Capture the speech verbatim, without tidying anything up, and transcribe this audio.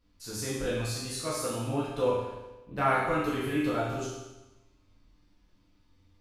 S sempre non si discostano molto da quanto riferito l'altro